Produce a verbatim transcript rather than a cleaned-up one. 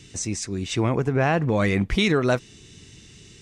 See, sweet, she went with the bad boy, and Peter left